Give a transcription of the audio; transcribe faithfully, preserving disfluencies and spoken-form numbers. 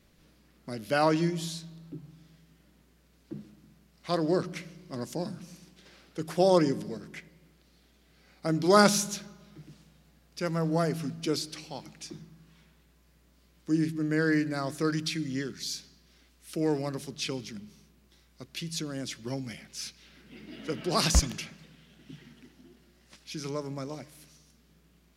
my values, how to work on a farm, the quality of work. I'm blessed to have my wife who just talked. We've been married now thirty-two years, four wonderful children, a Pizza Ranch romance that blossomed. She's the love of my life.